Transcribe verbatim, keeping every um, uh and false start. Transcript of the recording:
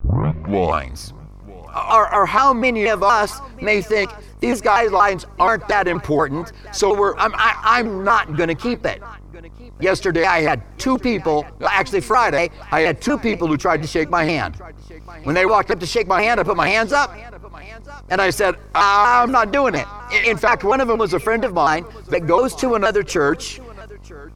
lines. Or, or how many of us may think these guidelines aren't that important, so we're, I'm, I, I'm not going to keep it. Yesterday I had two people, actually Friday, I had two people who tried to shake my hand. When they walked up to shake my hand, I put my hands up, and I said, I'm not doing it. In fact, one of them was a friend of mine that goes to another church,